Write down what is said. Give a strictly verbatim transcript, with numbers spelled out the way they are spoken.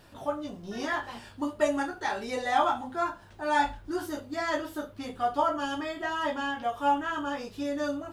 คนอย่างเงี้ยมึงเป็นมาตั้งแต่เรียนแล้วอ่ะมึงก็อะไรรู้สึกแย่รู้สึกผิดขอโทษมาไม่ได้มาเดี๋ยวคราวหน้ามาอีกทีนึง